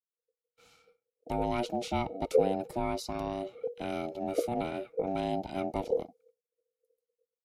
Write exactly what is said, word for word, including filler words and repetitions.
The relationship between Khorassan and Mifune remained ambivalent.